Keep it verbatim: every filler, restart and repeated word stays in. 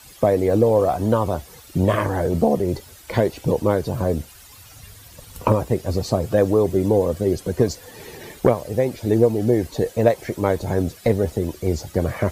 Bailey Allura, another narrow-bodied coach-built motorhome. And I think, as I say, there will be more of these because, well, eventually when we move to electric motorhomes, everything is going to have